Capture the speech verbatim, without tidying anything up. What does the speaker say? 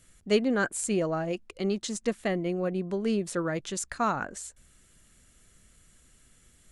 They do not see alike, and each is defending what he believes a righteous cause.